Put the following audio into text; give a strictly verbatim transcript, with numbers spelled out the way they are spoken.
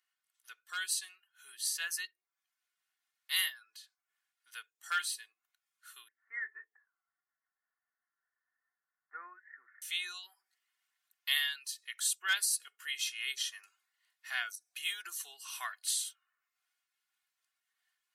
the person who says it, and the person who hears it. Those who feel and express appreciation have beautiful hearts.